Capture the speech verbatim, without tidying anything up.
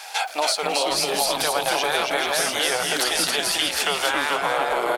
non seulement le système énergétique, mais aussi l'électricité, le vert.